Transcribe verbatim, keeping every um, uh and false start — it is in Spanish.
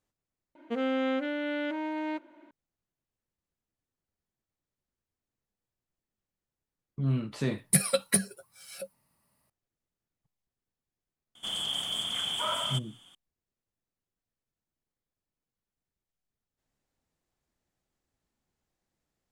Mm, sí. Mm,